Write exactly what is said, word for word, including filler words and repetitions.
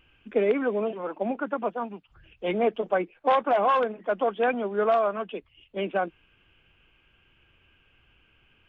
Increíble con eso, pero ¿cómo que está pasando en estos países? Otra joven de catorce años violada anoche en San